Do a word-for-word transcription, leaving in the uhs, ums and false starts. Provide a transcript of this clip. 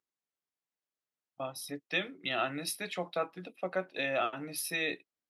Bahsettim. Ya, annesi de çok tatlıydı fakat, eee, annesi